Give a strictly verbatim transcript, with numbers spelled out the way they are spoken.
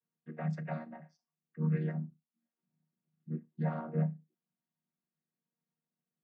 คือการจัดการนะทุเรียนหยุดยาวด้วย